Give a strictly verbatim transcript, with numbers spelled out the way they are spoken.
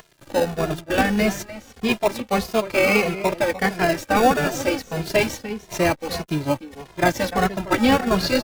con buenos planes y por supuesto que el corte de caja de esta hora, seis con seis, sea positivo. Gracias por acompañarnos.